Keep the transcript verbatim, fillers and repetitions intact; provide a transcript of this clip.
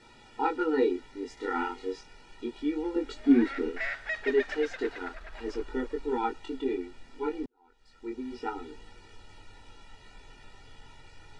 I believe, Mister Artist, if you will excuse me, that a testator has a perfect right to do what he likes with his own.